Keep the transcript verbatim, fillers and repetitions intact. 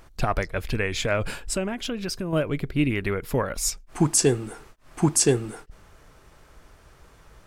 topic of today's show, so I'm actually just going to let Wikipedia do it for us. Puțin. Puțin.